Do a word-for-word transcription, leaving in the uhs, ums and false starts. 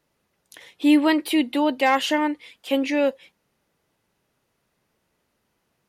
He went to Doordarshan Kendra